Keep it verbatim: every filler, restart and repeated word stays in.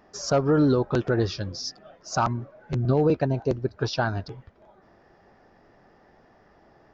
several local traditions, some in no way connected with Christianity.